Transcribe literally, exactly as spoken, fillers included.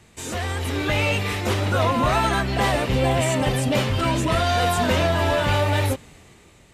Let's make the world a better place. Let's make the world. Let's make the world.